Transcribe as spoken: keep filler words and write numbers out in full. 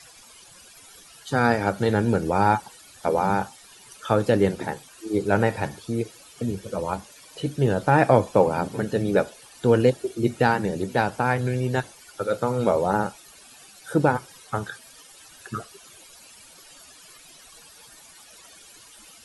ใช่ครับในนั้นเหมือนว่าแต่ว่าเขาจะเรียนแผนที่แล้วในแผนที่ก็มีแบบว่าทิศเหนือใต้ออกตกอะครับมันจะมีแบบตัวเลขลิบดาเหนือลิบดาใต้นู่นนี่นั่นแล้วก็ต้องแบบว่าคือบางบาง